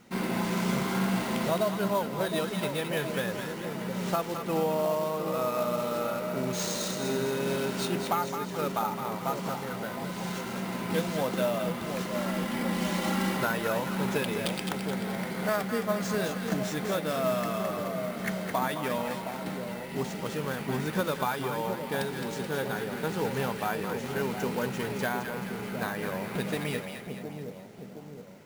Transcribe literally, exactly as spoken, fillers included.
然后到最后我会留一点点面粉，差不多呃五十七八十克吧，八十克面粉，跟我的奶油在这里。那配方是五十克的白油，五十我先买五十克的白油跟五十克的奶油，但是我没有白油，所以我就完全加奶油。在这面有。